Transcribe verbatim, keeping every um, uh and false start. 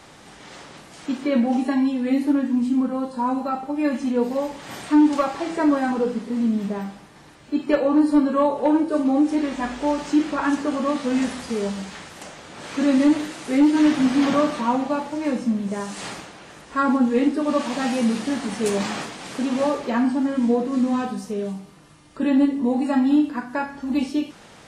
이때 모기장이 왼손을 중심으로 좌우가 포개어지려고 상부가 팔자 모양으로 비틀립니다. 이때 오른손으로 오른쪽 몸체를 잡고 지퍼 안쪽으로 돌려주세요. 그러면 왼손을 중심으로 좌우가 포개어집니다. 다음은 왼쪽으로 바닥에 눕혀주세요. 그리고 양손을 모두 놓아주세요. 그러면 모기장이 각각 두 개씩